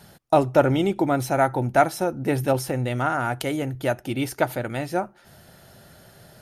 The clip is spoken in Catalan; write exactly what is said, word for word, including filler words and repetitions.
El termini començarà a comptar-se des del cendemà a aquell en què adquirisca fermesa